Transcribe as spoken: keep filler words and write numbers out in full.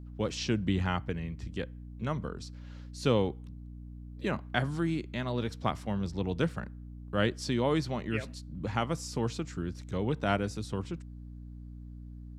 what should be happening to get numbers. So, you know, every analytics platform is a little different, right? So you always want your yep. have a source of truth, go with that as a source of truth.